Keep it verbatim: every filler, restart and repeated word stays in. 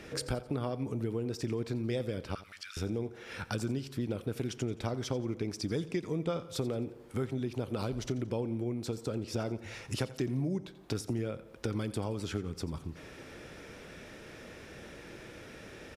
Experten haben und wir wollen, dass die Leute einen Mehrwert haben mit der Sendung. Also nicht wie nach einer Viertelstunde Tagesschau, wo du denkst, die Welt geht unter, sondern wöchentlich nach einer halben Stunde Bauen und Wohnen sollst du eigentlich sagen, ich habe den Mut, das mir mein Zuhause schöner zu machen.